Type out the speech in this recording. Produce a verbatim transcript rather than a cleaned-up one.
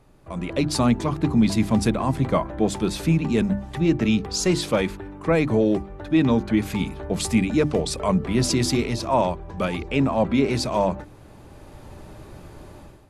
aan die Uitsaai Klagtekommissie van Suid-Afrika, posbus vier een twee drie ses vyf Craig Hall twee nul twee vier of stuur die e-pos aan B C C S A by N A B S A